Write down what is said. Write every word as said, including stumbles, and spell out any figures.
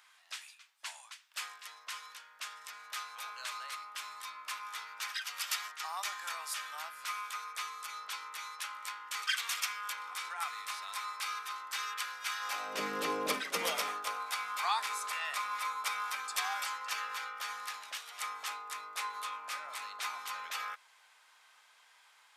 All the girls love you. I'm proud of you, son. Look, rock is dead. Guitars are dead. Where are they now, Pettigrew?